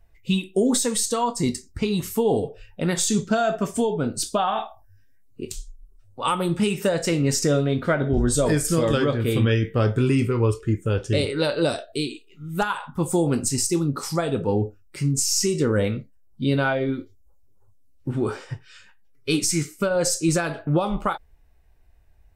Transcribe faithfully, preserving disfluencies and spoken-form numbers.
He also started P four in a superb performance, but I mean, P thirteen is still an incredible result. It's not loaded for me, but I believe it was P thirteen. It, look, look it, that performance is still incredible considering, you know, it's his first, he's had one practice.